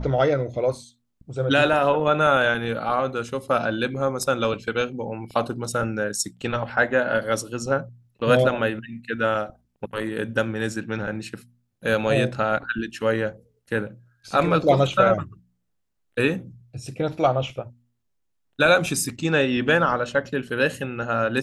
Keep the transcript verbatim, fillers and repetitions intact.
معين وخلاص، وزي ما لا تيجي؟ لا، هو انا يعني اقعد اشوفها اقلبها، مثلا لو الفراخ بقوم حاطط مثلا سكينه او حاجه اغزغزها لغايه لما اه. يبين كده مي- الدم نزل منها نشف، آه، اه، ميتها قلت شويه كده. السكينه اما تطلع ناشفه الكفته يعني؟ ايه؟ السكينه تطلع ناشفه؟ لا لا، مش السكينه، يبان على شكل الفراخ انها